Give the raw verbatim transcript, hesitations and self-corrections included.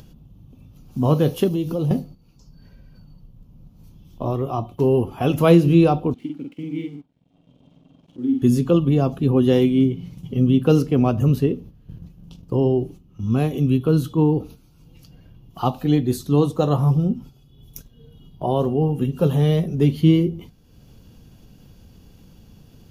बहुत अच्छे व्हीकल हैं और आपको हेल्थ वाइज भी आपको ठीक रखेंगी, थोड़ी फिजिकल भी आपकी हो जाएगी इन व्हीकल्स के माध्यम से। तो मैं इन व्हीकल्स को आपके लिए डिस्क्लोज़ कर रहा हूं और वो व्हीकल हैं, देखिए